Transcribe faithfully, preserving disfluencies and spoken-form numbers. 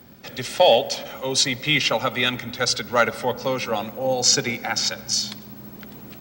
Default, O C P shall have the uncontested right of foreclosure on all city assets.